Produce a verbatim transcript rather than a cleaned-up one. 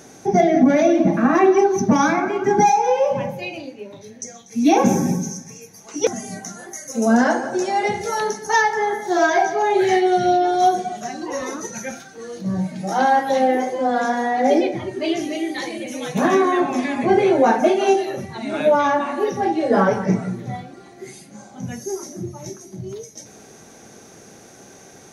Celebrate. Are you inspired today? Yes. Yes. What beautiful butterfly for you. Butterfly. Ah, what do you want? What? Which one you like?